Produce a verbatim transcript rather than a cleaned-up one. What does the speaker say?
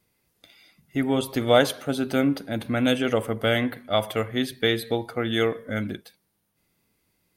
He was the vice president and manager of a bank after his baseball career ended.